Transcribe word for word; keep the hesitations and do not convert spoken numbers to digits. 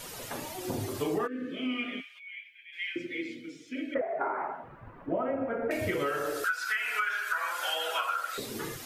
The word God implies that it is a specific kind, one in particular, distinguished from all others.